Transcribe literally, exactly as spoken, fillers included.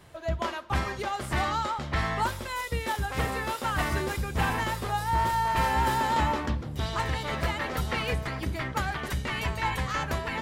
They wanna fuck with your soul, but baby I love you too much to let go down that road. I'm an energetic beast, you can burn to me, man. I don't